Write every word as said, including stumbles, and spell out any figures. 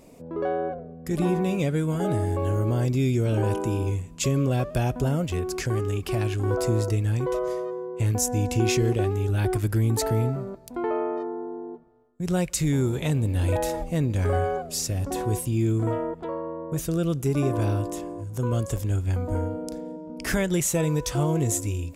Good evening, everyone, and I remind you you are at the Gym Lap Bap Lounge. It's currently casual Tuesday night, hence the t-shirt and the lack of a green screen. We'd like to end the night, end our set with you, with a little ditty about the month of November. Currently setting the tone is the